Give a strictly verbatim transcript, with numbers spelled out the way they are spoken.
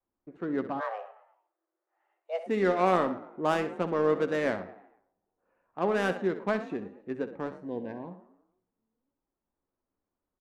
through your body. You see your arm lying somewhere over there. I want to ask you a question. Is it personal now?